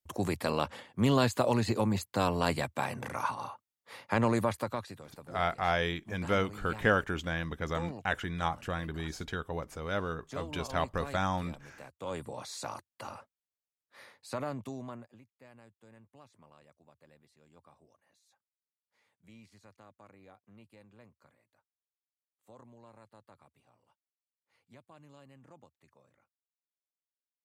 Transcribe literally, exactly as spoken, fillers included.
kuvitella, millaista olisi omistaa läjäpäin rahaa. Hän oli vasta kaksitoistavuotias. I, I invoke her character's name because I'm actually not trying to be satirical whatsoever of just how profound. Mitä toivoa saattaa. Sadan tuuman litteänäyttöinen plasmalaajakuvatelevisio joka huoneessa. viisisataa paria Niken lenkkareita. Formularata takapihalla. Japanilainen robottikoira.